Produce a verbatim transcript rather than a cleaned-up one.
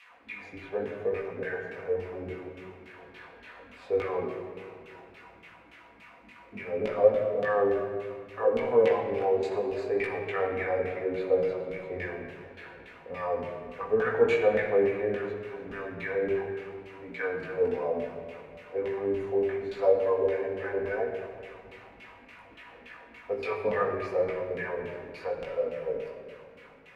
This is very fresh from the house. So, you know, our, our, our overall goal is still to stay on trying to get here as fast as we can. Um, our vertical trajectory here is really good because of um, every four pieces out of our way right now. But so far, at least I've been able to accept that.